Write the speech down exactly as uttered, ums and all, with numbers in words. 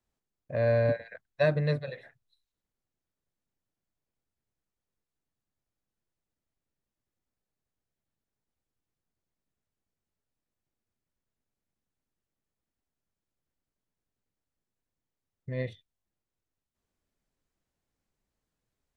آه، ده بالنسبة لل ماشي.